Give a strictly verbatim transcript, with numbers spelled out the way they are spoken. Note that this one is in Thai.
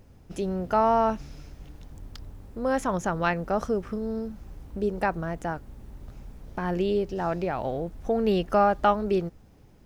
จริงก็เมื่อ สองสาม วันก็คือเพิ่งบินกลับมาจากปารีสแล้วเดี๋ยวพรุ่งนี้ก็ต้องบิน